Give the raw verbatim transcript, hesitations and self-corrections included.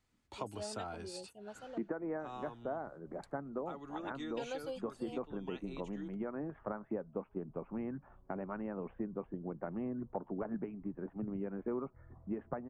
publicized. Italia gasta, gastando, pagando doscientos treinta y cinco mil millones, Francia doscientos mil, Alemania doscientos cincuenta mil, Portugal veintitrés mil millones de euros y España